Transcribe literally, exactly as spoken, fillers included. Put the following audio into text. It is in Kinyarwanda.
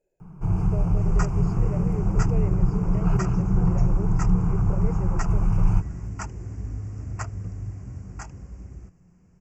bakongera gusubiramo ibikorwa remezo byangiritse kugira ngo bikomeze gukorwa.